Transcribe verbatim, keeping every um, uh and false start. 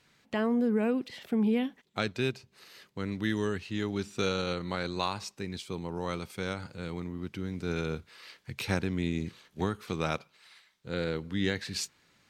down the road from here? I did. When we were here with uh, my last Danish film, A Royal Affair, uh, when we were doing the Academy work for that, uh, we actually